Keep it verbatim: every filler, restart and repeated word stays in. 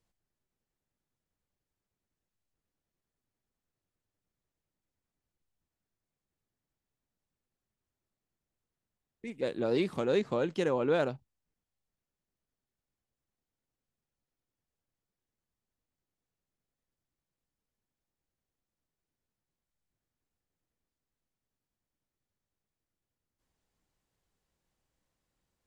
Sí, que lo dijo, lo dijo, él quiere volver.